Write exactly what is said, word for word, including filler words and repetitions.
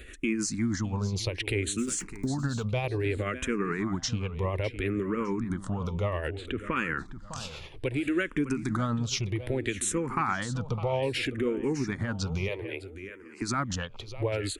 is usual in such cases, ordered a battery of artillery which he had brought up in the road before the guards to fire. But he directed that the guns should be pointed so high that the balls should go over the heads of the enemy. His object was